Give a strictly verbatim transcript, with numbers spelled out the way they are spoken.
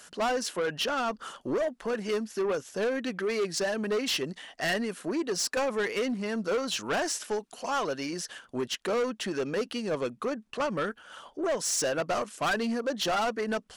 applies for a job, we'll put him through a third-degree examination, and if we discover in him those restful qualities which go to the making of a good plumber, we'll set about finding him a job in a